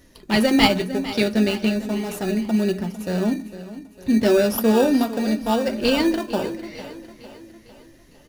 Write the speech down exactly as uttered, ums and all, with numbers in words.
Mas é médio, porque eu também tenho formação em comunicação. Então, eu sou uma comunicóloga e antropóloga.